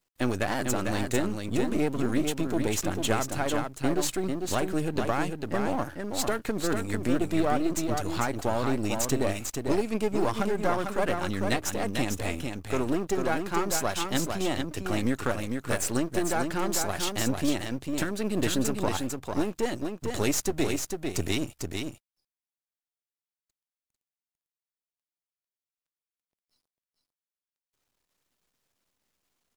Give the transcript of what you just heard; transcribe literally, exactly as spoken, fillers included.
And with ads on LinkedIn, you'll be able to reach people based on job title, industry, likelihood to buy, and more. Start converting your B two B audience into high-quality leads today. We'll even give you a one hundred dollar credit on your next ad campaign. Go to linkedin.com slash MPN to claim your credit. That's linkedin.com slash MPN. Terms and conditions apply. LinkedIn, the place to be. To be. To be.